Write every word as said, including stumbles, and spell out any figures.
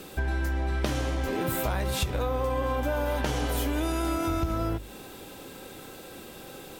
if I show the truth.